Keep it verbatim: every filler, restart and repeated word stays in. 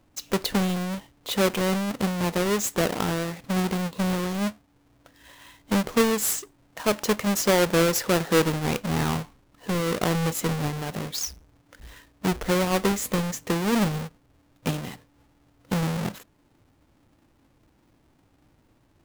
between children and mothers that are needing healing. And please help to console those who are hurting right now, who are missing their mothers. We pray all these things through your name. Amen.